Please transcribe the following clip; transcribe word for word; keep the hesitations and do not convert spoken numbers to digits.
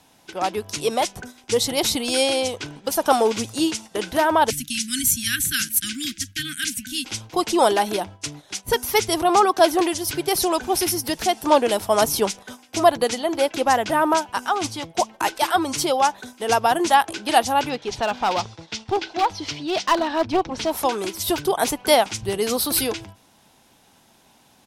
radio ki emet da shirye-shirye bisa kan maudu'i da dama da suke wani siyasa, tsaro, tattalin arziki ko kiwon lahiya. Cette fête est vraiment l'occasion de discuter sur le processus de traitement de l'information. Kuma da dalilan da yake ba da dama a amince ko a ƙi amincewa da labarin da gidajen radio ke sarrafawa. Pourquoi se fier à la radio pour s'informer, surtout en cette ère de réseaux sociaux?